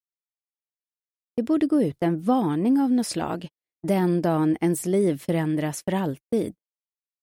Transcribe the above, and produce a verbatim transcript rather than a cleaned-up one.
Det borde gå ut en varning av något slag den dagen ens liv förändras för alltid.